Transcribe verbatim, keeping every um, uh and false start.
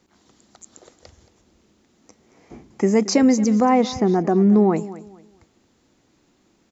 ты зачем издеваешься надо мной